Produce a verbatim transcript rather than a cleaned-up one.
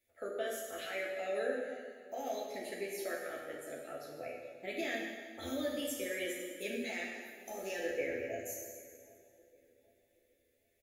purpose, a higher power, all contributes to our confidence in a positive way. And again, all of these areas impact all the other areas.